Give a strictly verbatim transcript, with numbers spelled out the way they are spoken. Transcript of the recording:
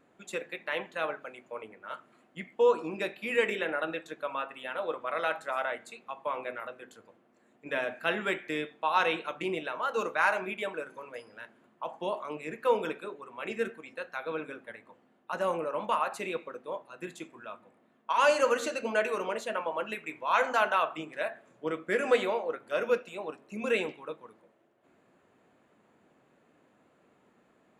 ஃபியூச்சருக்கு time travel பண்ணி போனீங்கன்னா இப்போ இங்க கீழடியில நடந்துட்டு இருக்க மாதிரியான ஒரு வரலாற்று ஆராய்ச்சி அப்போ அங்க நடந்துட்டு இருக்கும். இந்த கல்வெட்டு பாறை அப்படின்னு இல்லாம அது ஒரு வேற மீடியம்ல இருக்கும்னு வைங்களேன். அப்போ அங்க இருக்கவங்களுக்கு ஒரு மனிதர் குறித்த தகவல்கள் கிடைக்கும். அது அவங்கள ரொம்ப ஆச்சரியப்படுத்தும், அதிர்ச்சிக்குள்ளாக்கும். ஆயிரம் வருஷத்துக்கு முன்னாடி ஒரு மனுஷன் நம்ம மண்ணில் இப்படி வாழ்ந்தாண்டா அப்படிங்கிற ஒரு பெருமையும் ஒரு கர்வத்தையும் ஒரு திமிரையும் கூட கொடுக்கும்.